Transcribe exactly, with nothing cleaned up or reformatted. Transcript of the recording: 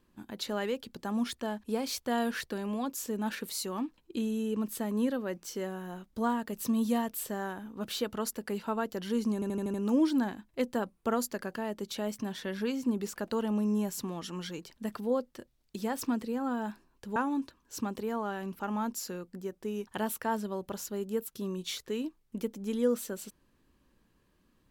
о человеке, потому что я считаю, что эмоции — наше все. И эмоционировать, плакать, смеяться, вообще просто кайфовать от жизни нужно. Это просто какая-то часть нашей жизни, без которой мы не сможем жить. Так вот, я смотрела твой аккаунт, смотрела информацию, где ты рассказывал про свои детские мечты, где ты делился со